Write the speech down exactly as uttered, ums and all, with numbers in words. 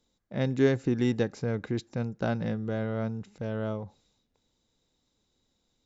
Andre Filipe Desker Kirsten Tan and Brian Farrell